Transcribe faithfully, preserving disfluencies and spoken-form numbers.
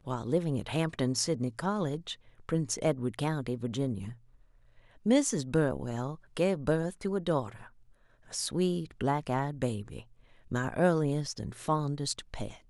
while living at Hampton-Sydney College, Prince Edward County, Virginia, Missus Burwell gave birth to a daughter, a sweet black-eyed baby, my earliest and fondest pet.